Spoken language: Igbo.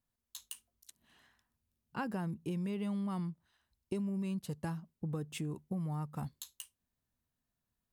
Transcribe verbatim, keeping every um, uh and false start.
Aga m emere nwa m emume ncheta ụbọchị ụmụaka.